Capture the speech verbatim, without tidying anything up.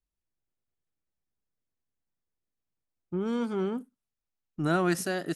Uhum. Não, esse é,